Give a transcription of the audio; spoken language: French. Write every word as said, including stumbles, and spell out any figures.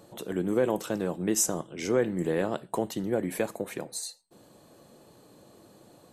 Le nouvel entraîneur messin Joël Muller continue à lui faire confiance.